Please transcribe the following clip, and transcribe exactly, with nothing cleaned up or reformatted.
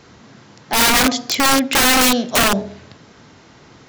I want to join in all.